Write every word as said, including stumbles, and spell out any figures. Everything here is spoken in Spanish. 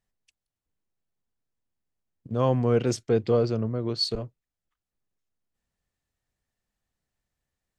No, muy respetuoso, no me gustó.